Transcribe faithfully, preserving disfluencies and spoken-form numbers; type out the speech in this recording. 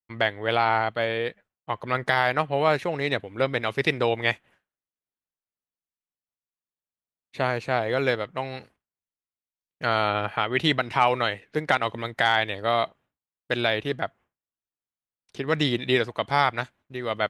แบ่งเวลาไปออกกำลังกายเนาะเพราะว่าช่วงนี้เนี่ยผมเริ่มเป็นออฟฟิศซินโดรมไงใช่ใช่ก็เลยแบบต้องอ่าหาวิธีบรรเทาหน่อยซึ่งการออกกำลังกายเนี่ยก็เป็นอะไรที่แบบคิดว่าดีดีต่อสุขภาพนะดีกว่าแบบ